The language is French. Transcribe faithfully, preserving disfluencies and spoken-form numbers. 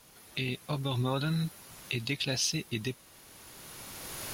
Et Obermörden est déclassé et dépeuplé.